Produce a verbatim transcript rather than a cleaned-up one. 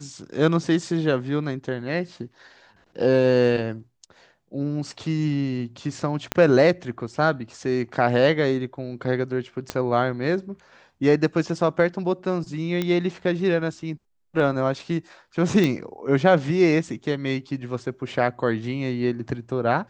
eu não sei se você já viu na internet, é, uns que, que são tipo elétricos, sabe? Que você carrega ele com um carregador tipo de celular mesmo, e aí depois você só aperta um botãozinho e ele fica girando assim, triturando. Eu acho que, tipo assim, eu já vi esse que é meio que de você puxar a cordinha e ele triturar,